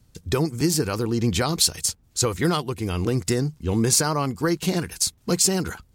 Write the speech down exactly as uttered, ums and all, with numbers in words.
don't visit other leading job sites. So if you're not looking on LinkedIn, you'll miss out on great candidates like Sandra.